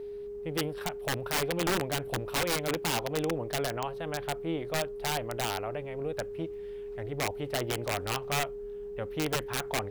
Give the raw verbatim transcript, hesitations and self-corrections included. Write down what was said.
จริงๆผมใครก็ไม่รู้เหมือนกันผมเขาเองหรือเปล่าก็ไม่รู้เหมือนกันแหละเนาะใช่ไหมครับพี่ก็ใช่มาด่าเราได้ไงไม่รู้แต่พี่อย่างที่บอกพี่ใจเย็นก่อนเนาะก็เดี๋ยวพี่ไปพักก่อน